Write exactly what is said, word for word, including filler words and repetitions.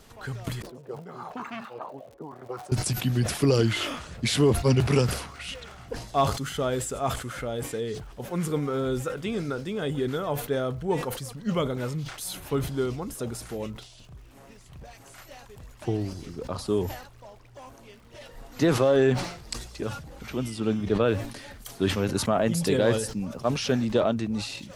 Tzatziki mit Fleisch. Ich schwör auf meine Bratwurst. Ach du Scheiße, ach du Scheiße, ey. Auf unserem äh, Dingen, Dinger hier, ne, auf der Burg, auf diesem Übergang, da sind voll viele Monster gespawnt. Oh, ach so. Derweil. Tja, schon so lange wie derweil. So, ich mache jetzt erstmal eins der geilsten Rammstein-Lieder an, den ich